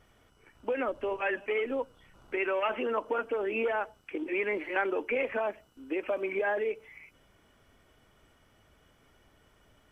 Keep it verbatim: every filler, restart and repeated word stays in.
Bueno, toca el pelo, pero hace unos cuantos días que me vienen llegando quejas de familiares